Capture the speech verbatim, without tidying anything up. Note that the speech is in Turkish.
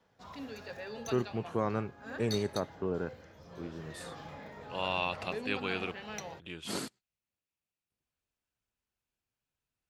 Türk mutfağının en iyi tatlıları quizimiz. Aa, tatlıya bayılırım biliyorsun.